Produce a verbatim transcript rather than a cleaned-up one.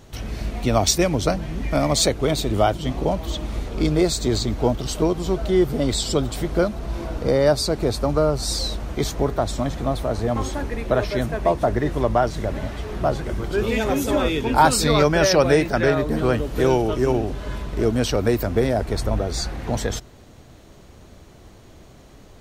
que nós temos, né, é uma sequência de vários encontros, e nestes encontros todos o que vem se solidificando é essa questão das exportações que nós fazemos para a China, pauta agrícola basicamente. basicamente. Em relação a ele, ah, sim, eu mencionei também, me perdoe, eu, eu, eu mencionei também a questão das concessões.